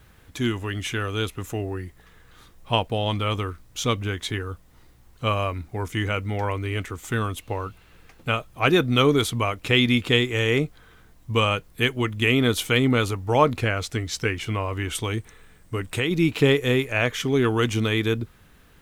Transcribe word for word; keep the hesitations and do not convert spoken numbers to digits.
too, if we can share this before we hop on to other subjects here, um, or if you had more on the interference part. Now, I didn't know this about K D K A, but it would gain its fame as a broadcasting station, obviously. But K D K A actually originated